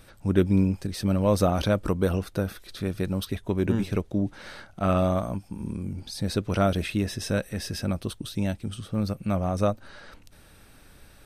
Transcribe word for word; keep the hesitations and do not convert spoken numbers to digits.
hudební, který se jmenoval Záře a proběhl v, té, v jednou z těch covidových hmm. roků. A myslím, že se pořád řeší, jestli se, jestli se na to zkusí nějakým způsobem navázat.